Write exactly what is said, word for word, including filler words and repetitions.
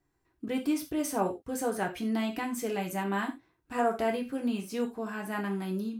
British प्रेसआव फोसावजाफिननाय गांसे लाइजामा भारतआरिफोरनि जिउ खहा जानांनायनि